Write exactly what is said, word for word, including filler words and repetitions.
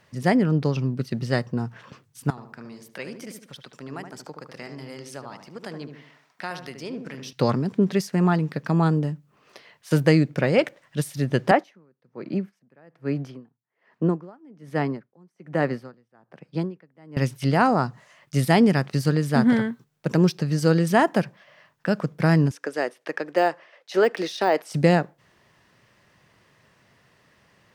Дизайнер, он должен быть обязательно с навыками строительства, чтобы понимать, насколько это реально реализовать. И вот они каждый день брейнштормят внутри своей маленькой команды, создают проект, рассредотачивают его и собирают воедино. Но главный дизайнер, он всегда визуализатор. Я никогда не разделяла дизайнера от визуализатора, mm-hmm. потому что визуализатор, как вот правильно сказать, это когда человек лишает себя